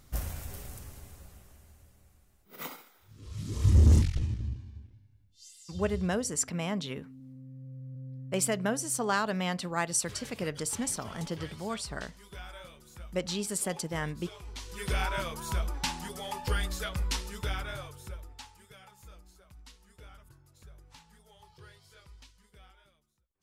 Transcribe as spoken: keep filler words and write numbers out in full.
What did Moses command you? They said, Moses allowed a man to write a certificate of dismissal and to divorce her. But Jesus said to them, Be- you got up, so you won't drink, so you got up, so you got to suck, so you got to, so you won't drink, so.